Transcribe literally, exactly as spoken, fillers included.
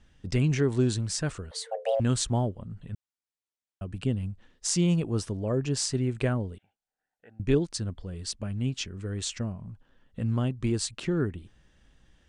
The danger of losing Sepphoris would be no small one. In the beginning, seeing it was the largest city of Galilee, and built in a place by nature very strong, and might be a security